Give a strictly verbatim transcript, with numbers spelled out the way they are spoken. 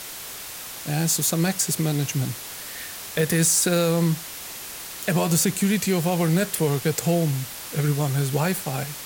Uh, so some access management. It is um, about the security of our network at home. Everyone has Wi-Fi.